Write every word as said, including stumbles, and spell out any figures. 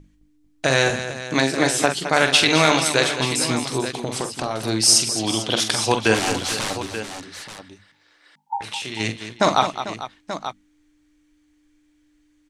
É, mas, mas sabe que Paraty não é uma cidade que eu me sinto confortável e seguro pra ficar rodando, sabe? Paraty- Não, a, não, a